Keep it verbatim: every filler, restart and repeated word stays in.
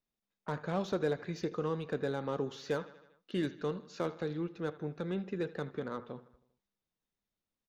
A causa della crisi economica della Marussia, Kilton salta gli ultimi appuntamenti del campionato.